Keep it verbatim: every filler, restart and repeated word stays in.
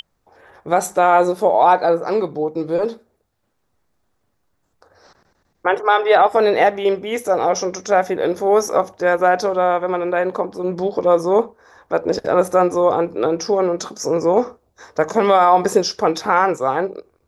was da so vor Ort alles angeboten wird. Manchmal haben die ja auch von den Airbnbs dann auch schon total viel Infos auf der Seite oder wenn man dann dahin kommt, so ein Buch oder so, was nicht alles dann so an, an Touren und Trips und so. Da können wir auch ein bisschen spontan sein.